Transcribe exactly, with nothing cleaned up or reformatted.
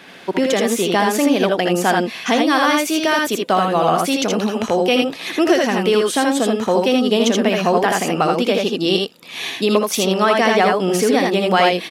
標準時間星期六凌晨喺阿拉斯加接待俄羅斯總統普京，咁佢強調相信普京已經準備好達成某啲嘅協議，而目前外界有唔少人認為